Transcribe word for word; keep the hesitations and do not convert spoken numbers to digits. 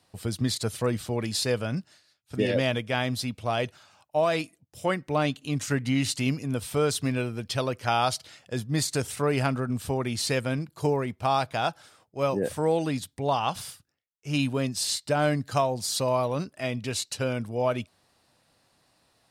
as Mister three forty-seven for the yeah. amount of games he played. I point blank introduced him in the first minute of the telecast as Mister three forty-seven, Corey Parker. Well, yeah. for all his bluff, he went stone cold silent and just turned white.